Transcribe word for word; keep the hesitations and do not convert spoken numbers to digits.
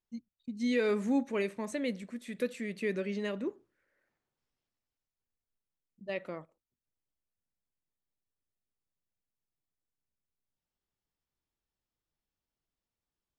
Tu dis euh, vous pour les Français, mais du coup, tu, toi, tu, tu es d'originaire d'où? D'accord.